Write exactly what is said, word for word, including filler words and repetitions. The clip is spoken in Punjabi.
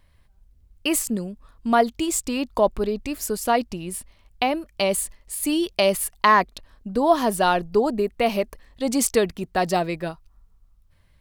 ਇਸ ਨੂੰ multi state ਕੋਔਪਰੇਟਿਵ societies M S C S act, ਦੋ ਹਜ਼ਾਰ ਦੋ ਦੇ ਤਹਿਤ ਰਜਿਸਟਰਡ ਕੀਤਾ ਜਾਵੇਗਾ।